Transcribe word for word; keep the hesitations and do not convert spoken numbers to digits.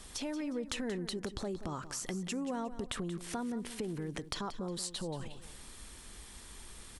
Terry returned to the play box and drew out between thumb and finger the topmost toy.